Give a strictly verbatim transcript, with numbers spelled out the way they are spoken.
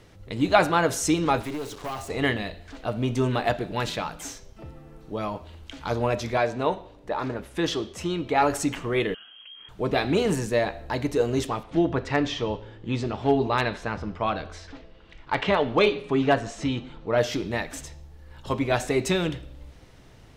And you guys might have seen my videos across the internet of me doing my epic one-shots. Well, I just want to let you guys know that I'm an official Team Galaxy creator. What that means is that I get to unleash my full potential using a whole line of Samsung products. I can't wait for you guys to see what I shoot next. Hope you guys stay tuned.